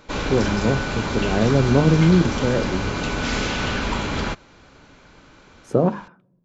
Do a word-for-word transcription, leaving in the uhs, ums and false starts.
أطول نهر في العالم نهر النيل بيتهيألي. صح؟